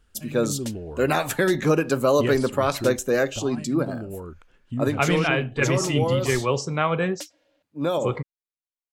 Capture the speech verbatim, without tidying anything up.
It's because the they're not very good at developing yes, the prospects Richard, they actually do have. I think. I Jordan, mean, I, have Jordan you seen Morris, D J Wilson nowadays? No.